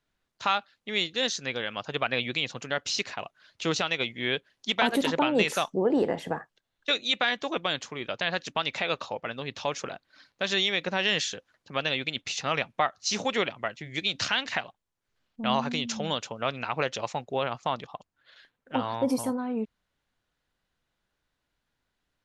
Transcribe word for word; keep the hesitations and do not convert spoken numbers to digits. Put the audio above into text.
他因为认识那个人嘛，他就把那个鱼给你从中间劈开了，就是像那个鱼一般哦，就他只是把内脏。帮你处理了是吧？就一般人都会帮你处理的，但是他只帮你开个口，把那东西掏出来。但是因为跟他认识，他把那个鱼给你劈成了两半儿，几乎就是两半儿，就鱼给你摊开了，然后还给你冲嗯，了冲，然后你拿回来只要放锅上放就好了。哦，那就相然后当于